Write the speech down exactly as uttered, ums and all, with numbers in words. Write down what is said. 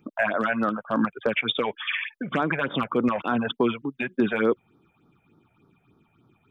uh, around under Kermit, et cetera. So frankly, that's not good enough. And I suppose there's a